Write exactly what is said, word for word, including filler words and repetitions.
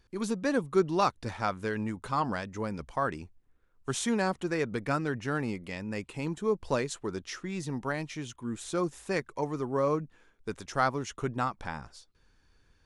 It was a bit of good luck to have their new comrade join the party, for soon after they had begun their journey again, they came to a place where the trees and branches grew so thick over the road that the travelers could not pass.